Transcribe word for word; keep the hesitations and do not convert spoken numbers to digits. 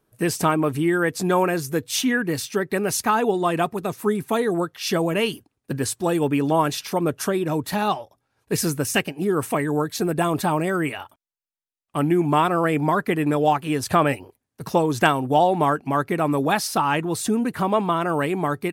This time of year, it's known as the Cheer District, and the sky will light up with a free fireworks show at eight. The display will be launched from the Trade Hotel. This is the second year of fireworks in the downtown area. A new Monterey Market in Milwaukee is coming. The closed-down Walmart market on the west side will soon become a Monterey Market